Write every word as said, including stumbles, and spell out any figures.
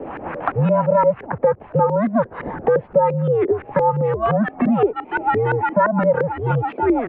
Мне нравится кататься на лыжах, то что они самые быстрые и самые различные.